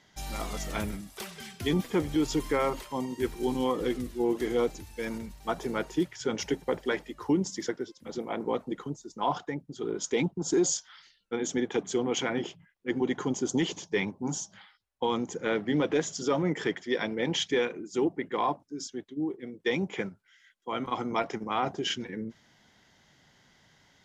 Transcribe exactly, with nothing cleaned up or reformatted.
Ja, aus einem Interview sogar von dir, Bruno, irgendwo gehört, wenn Mathematik so ein Stück weit vielleicht die Kunst, ich sage das jetzt mal so in meinen Worten, die Kunst des Nachdenkens oder des Denkens ist, dann ist Meditation wahrscheinlich irgendwo die Kunst des Nichtdenkens. Und äh, wie man das zusammenkriegt, wie ein Mensch, der so begabt ist wie du im Denken, vor allem auch im Mathematischen, im